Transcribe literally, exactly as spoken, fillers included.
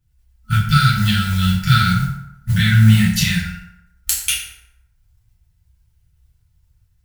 Apar nyango apar bedo mia acel.